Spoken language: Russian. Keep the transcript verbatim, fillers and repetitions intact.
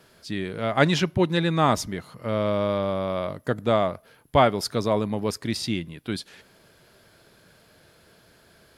Они же подняли насмех, когда Павел сказал им о воскресении. То есть